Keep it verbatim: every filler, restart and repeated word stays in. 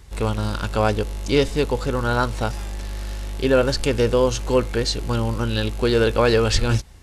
que van a, a caballo. Y he decidido coger una lanza. Y la verdad es que de dos golpes, bueno, uno en el cuello del caballo básicamente,